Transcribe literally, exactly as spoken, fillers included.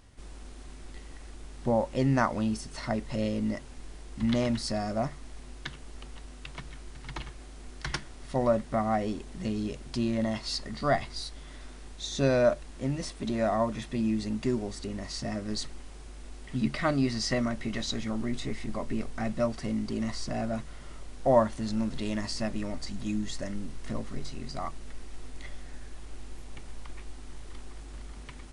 but in that we need to type in name server followed by the D N S address. So in this video I'll just be using Google's D N S servers. You can use the same I P address as your router if you've got a built-in D N S server, or if there's another D N S server you want to use, then feel free to use that.